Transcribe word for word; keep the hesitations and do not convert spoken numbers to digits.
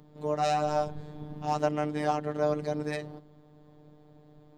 కూడా ఆదరణ అనేది ఆటో డ్రైవర్లకి అనేది